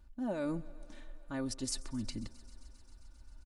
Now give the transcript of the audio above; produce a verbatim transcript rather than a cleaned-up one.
Oh, I was disappointed.